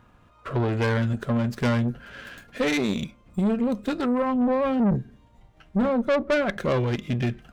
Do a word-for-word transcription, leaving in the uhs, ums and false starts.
Probably there in the comments going, hey, you looked at the wrong one. No, go back. Oh wait, you did.